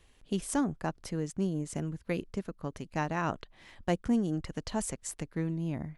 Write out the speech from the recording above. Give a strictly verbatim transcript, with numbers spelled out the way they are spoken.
He sunk up to his knees and with great difficulty got out, by clinging to the tussocks that grew near.